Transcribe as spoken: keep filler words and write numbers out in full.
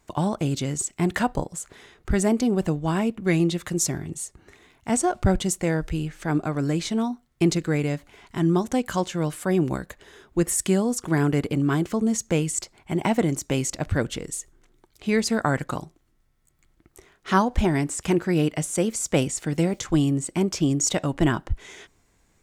all ages, and couples, presenting with a wide range of concerns. Eza approaches therapy from a relational, integrative, and multicultural framework with skills grounded in mindfulness-based and evidence-based approaches. Here's her article. How Parents Can Create a Safe Space for Their Tweens and Teens to Open Up